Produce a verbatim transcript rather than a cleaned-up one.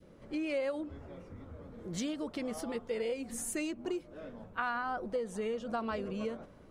E eu digo que me submeterei sempre ao desejo da maioria